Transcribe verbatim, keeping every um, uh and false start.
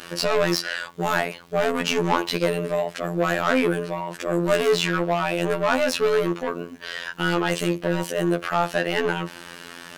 It's always, why? Why would you want to get involved? Or why are you involved? Or what is your why? And the why is really important, um, I think, both in the profit and non